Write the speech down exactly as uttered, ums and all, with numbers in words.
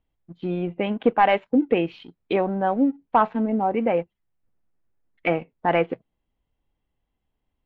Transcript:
Dizem que parece com peixe. Eu não faço a menor ideia. É, parece.